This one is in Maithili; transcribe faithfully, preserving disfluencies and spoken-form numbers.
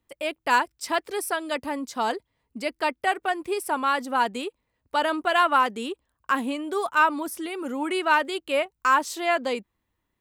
एकटा छत्र सङ्गठन छल जे कट्टरपन्थी समाजवादी, परम्परावादी आ हिन्दू आ मुस्लिम रूढ़िवादी के आश्रय दैत।